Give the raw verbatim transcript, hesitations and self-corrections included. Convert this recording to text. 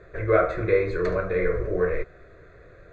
If you go out two days or one day or four days.